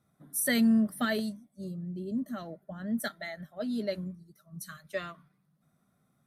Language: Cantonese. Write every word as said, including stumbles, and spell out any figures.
性肺炎鏈球菌疾病可以令兒童殘障